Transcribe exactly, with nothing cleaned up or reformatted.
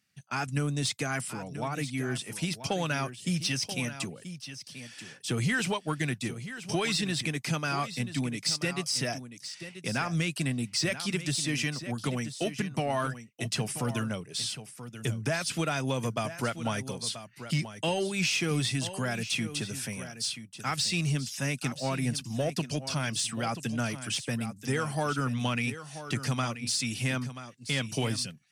I've known this guy for a lot of years. If he's pulling out, he just can't do it. He just can't do it. So here's what we're going to do. Poison is going to come out and do an extended set, and I'm making an executive decision. We're going open bar until further notice. And that's what I love about Bret Michaels. He always shows his gratitude to the fans. I've seen him thank an audience multiple times throughout the night for spending their hard-earned money to come out and see him and Poison.